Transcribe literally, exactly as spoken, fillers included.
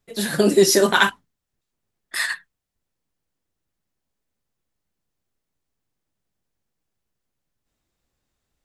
Jogando deixa lá.